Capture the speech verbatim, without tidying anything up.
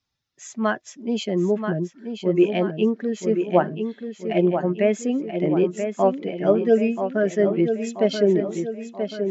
Smart Nation movement will be an inclusive one, encompassing the needs of the elderly person with special needs.